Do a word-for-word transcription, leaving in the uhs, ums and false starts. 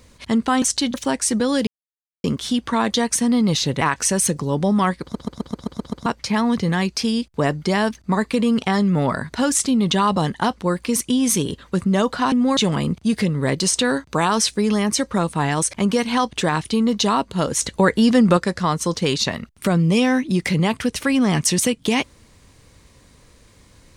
and finds to flexibility in key projects and initiatives. Access a global marketplace, talent in I T, web dev, marketing, and more. Posting a job on Upwork is easy. With no cost more join, you can register, browse freelancer profiles, and get help drafting a job post or even book a consultation. From there, you connect with freelancers that get